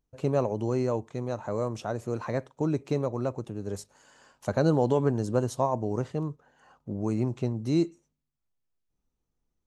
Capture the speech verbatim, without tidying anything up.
الكيمياء العضويه والكيمياء الحيويه ومش عارف ايه والحاجات، كل الكيمياء كلها كنت بتدرسها. فكان الموضوع بالنسبه لي صعب ورخم. ويمكن دي